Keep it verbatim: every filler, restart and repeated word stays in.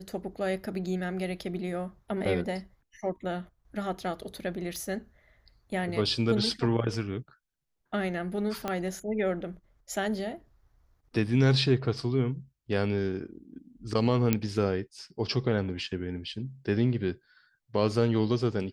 topuklu ayakkabı giymem gerekebiliyor. Ama Evet. evde şortla rahat rahat oturabilirsin. Yani Başında bir bunun supervisor yok. aynen bunun faydasını gördüm. Sence? Dediğin her şeye katılıyorum. Yani zaman hani bize ait. O çok önemli bir şey benim için. Dediğin gibi bazen yolda zaten